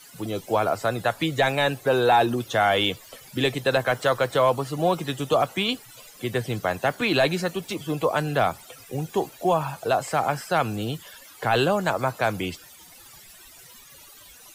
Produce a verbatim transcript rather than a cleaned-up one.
punya kuah laksa ni. Tapi jangan terlalu cair. Bila kita dah kacau-kacau apa semua, kita tutup api, kita simpan. Tapi lagi satu tips untuk anda. Untuk kuah laksa asam ni, kalau nak makan base,